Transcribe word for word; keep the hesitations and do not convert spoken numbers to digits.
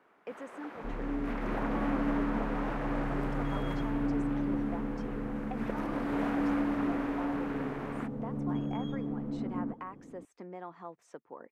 It's a simple truth. Health challenges can affect you, and helping others can make all the difference. That's why everyone should have access to mental health support.